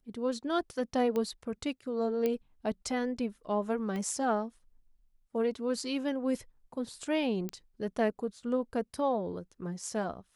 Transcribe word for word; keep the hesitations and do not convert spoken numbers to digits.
It was not that I was particularly attentive over myself, for it was even with constraint that I could look at all at myself.